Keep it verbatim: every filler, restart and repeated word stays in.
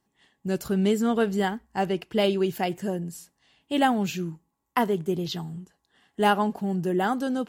Notre maison revient avec Play with Icons. Et là on joue avec des légendes. La rencontre de l'un de nos